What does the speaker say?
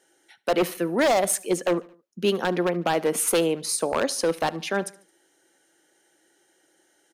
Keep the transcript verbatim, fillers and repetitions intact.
But if the risk is a, being underwritten by the same source, so if that insurance